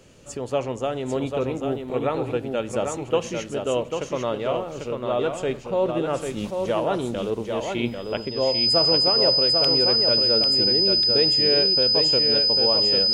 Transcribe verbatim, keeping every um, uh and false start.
zarządzania, monitoringu programów rewitalizacji doszliśmy do przekonania, że dla lepszej koordynacji działań, ale również i takiego zarządzania projektami rewitalizacyjnymi będzie potrzebne powołanie